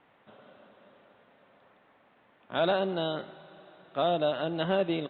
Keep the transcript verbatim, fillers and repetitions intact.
على أن قال أن هذه